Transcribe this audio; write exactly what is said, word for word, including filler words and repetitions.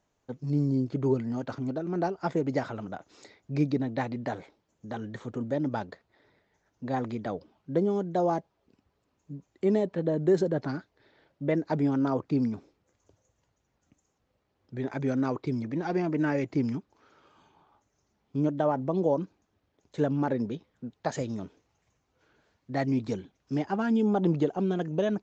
nit ñi ci dugal ñoo tax ñu dal man daal affaire bi jaaxal na ma daal géej gi nag daal di dal dal defatul benn bàgg gaal gi daw dañoo dawaat une heure de deux heures de temps benn avion naaw tiim ñu bi avion naaw tiim ñu bi ñu avion bi naawee tiim ñu ñu dawaat ba ngoon ci la marine bi tasee ñun daal ñuy jël mais avant ñuy marine bi jël am na nag beneen